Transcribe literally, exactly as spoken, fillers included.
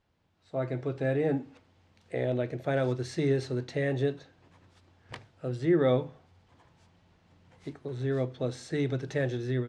So I can put that in, and I can find out what the c is. So the tangent of zero equals zero plus c, but the tangent of zero